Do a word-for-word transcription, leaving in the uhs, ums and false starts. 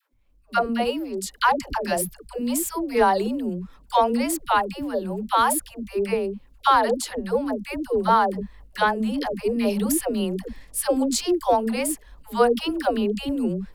ਬੰਬਈ ਵਿੱਚ ਅੱਠ ਅਗਸਤ ਉੱਨੀ ਸੌ ਬਿਆਲੀ ਨੂੰ ਕਾਂਗਰਸ ਪਾਰਟੀ ਵੱਲੋਂ ਪਾਸ ਕੀਤੇ ਗਏ ਭਾਰਤ ਛੱਡੋ ਮਤੇ ਤੋਂ ਬਾਅਦ ਗਾਂਧੀ ਅਤੇ ਨਹਿਰੂ ਸਮੇਤ ਸਮੁੱਚੀ ਕਾਂਗਰਸ ਵਰਕਿੰਗ ਕਮੇਟੀ ਨੂੰ